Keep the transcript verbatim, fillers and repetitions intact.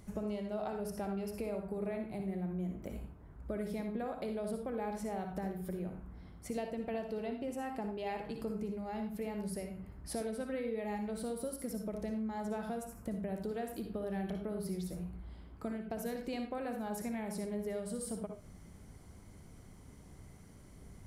respondiendo a los cambios que ocurren en el ambiente. Por ejemplo, el oso polar se adapta al frío. Si la temperatura empieza a cambiar y continúa enfriándose, solo sobrevivirán los osos que soporten más bajas temperaturas y podrán reproducirse. Con el paso del tiempo, las nuevas generaciones de osos soportan